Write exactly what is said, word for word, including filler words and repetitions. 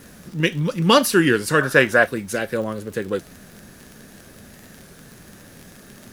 months or years. It's hard to say exactly exactly how long it's been taking place.